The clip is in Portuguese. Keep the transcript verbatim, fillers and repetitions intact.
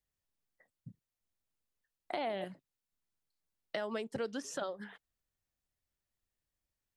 É, é uma introdução.